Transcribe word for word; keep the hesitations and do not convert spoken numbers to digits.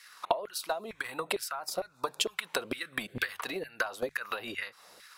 और इस्लामी बहनों के साथ साथ बच्चों की तरबियत भी बेहतरीन अंदाज में कर रही है।